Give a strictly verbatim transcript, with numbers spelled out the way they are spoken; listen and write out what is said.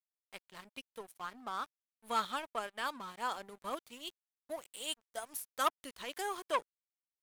Atlantic તોફાનમાં વહાણ પરના મારા અનુભવથી હું એકદમ સ્તબ્ધ થઈ ગયો હતો!